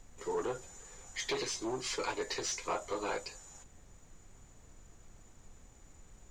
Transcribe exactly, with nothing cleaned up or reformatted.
Tode steht es nun für eine Testfahrt bereit.